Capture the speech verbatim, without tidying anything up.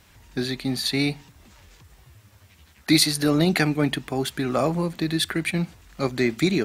As you can see, this is the link I'm going to post below of the description of the video.